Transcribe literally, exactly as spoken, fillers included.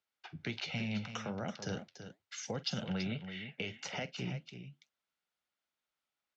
became corrupted. Fortunately, a techie